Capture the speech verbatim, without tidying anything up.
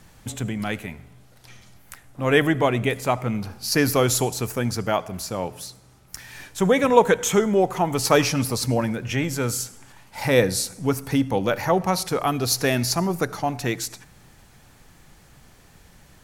to be making. Not everybody gets up and says those sorts of things about themselves. So we're going to look at two more conversations this morning that Jesus has with people that help us to understand some of the context